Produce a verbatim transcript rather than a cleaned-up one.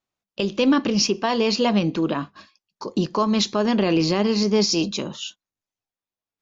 El tema principal és l'aventura i com es poden realitzar els desitjos.